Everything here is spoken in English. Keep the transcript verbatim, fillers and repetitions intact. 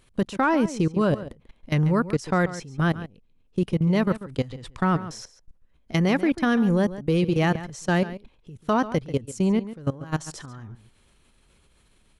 But try as he would, and work as hard as he might, he could never forget his promise. And every time he let the baby out of his sight, he thought that he had seen it for the last time.